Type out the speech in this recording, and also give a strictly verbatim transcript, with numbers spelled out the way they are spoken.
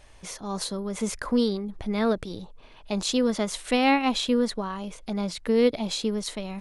also was his queen, Penelope, and she was as fair as she was wise, and as good as she was fair.